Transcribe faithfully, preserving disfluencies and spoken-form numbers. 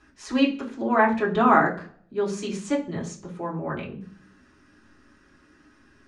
Sweep the floor after dark, you'll see sickness before morning.